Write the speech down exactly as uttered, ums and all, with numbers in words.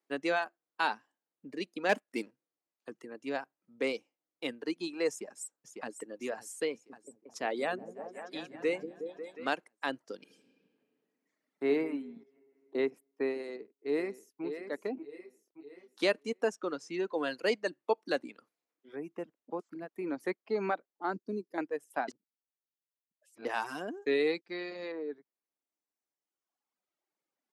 Alternativa A, Ricky Martin. Alternativa B, Enrique Iglesias. Alternativa C, Chayanne. Y D, Marc Anthony. Hey, este, ¿es música qué? ¿Qué artista es conocido como el rey del pop latino? Rey del pop latino. Sé que Marc Anthony canta salsa. ¿Ya? Sé que...